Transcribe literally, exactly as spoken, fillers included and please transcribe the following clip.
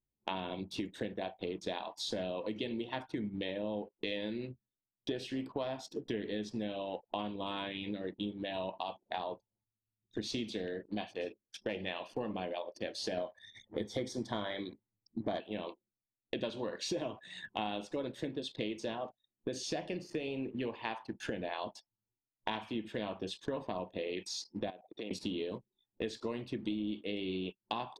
um, to print that page out. So again, we have to mail in this request. There is no online or email opt-out procedure method right now for My Relative. So it takes some time, but you know, it does work. So uh, let's go ahead and print this page out. The second thing you'll have to print out after you print out this profile page that pertains to you is going to be a opt